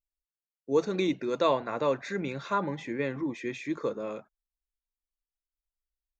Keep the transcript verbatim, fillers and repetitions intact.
伯特利得到拿到知名哈蒙学院入学许可的